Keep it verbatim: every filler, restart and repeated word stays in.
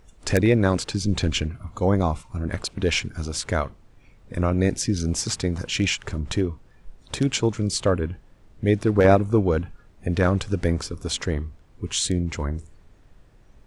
Teddy announced his intention of going off on an expedition as a scout, and on Nancy's insisting that she should come too, the two children started, made their way out of the wood, and down to the banks of the stream, which soon joined